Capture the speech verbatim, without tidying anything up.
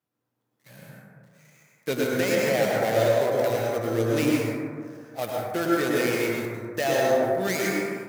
so that they have all the formula for the relief of circulating cell-free